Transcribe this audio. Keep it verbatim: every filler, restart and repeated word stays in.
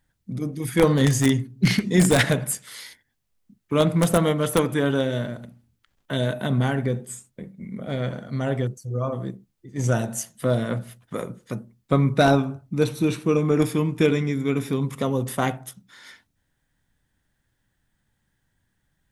do, do filme em si. Exato. Pronto, mas também bastou ter a, a, a Margaret, a Margaret Robbie, exato, para, para, para, para metade das pessoas que foram ver o filme terem ido ver o filme, porque ela de facto